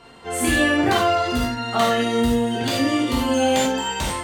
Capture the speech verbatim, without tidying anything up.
เสียงร้องอ้อย